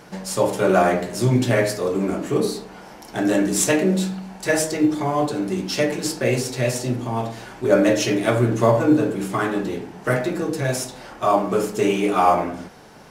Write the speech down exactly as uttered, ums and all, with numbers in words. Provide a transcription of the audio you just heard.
software like ZoomText or Luna Plus. And then the second testing part and the checklist-based testing part, we are matching every problem that we find in the practical test um, with the um,